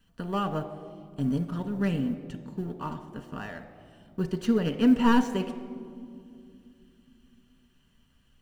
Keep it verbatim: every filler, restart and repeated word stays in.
the lava, and then call the rain to cool off the fire. With the two at an impasse, they